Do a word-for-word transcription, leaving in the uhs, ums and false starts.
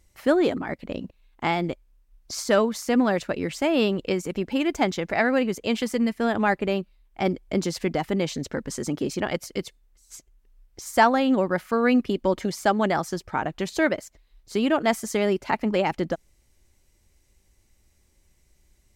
affiliate marketing. And so similar to what you're saying is if you paid attention, for everybody who's interested in affiliate marketing, and, and just for definitions purposes, in case you know, it's it's selling or referring people to someone else's product or service. So you don't necessarily technically have to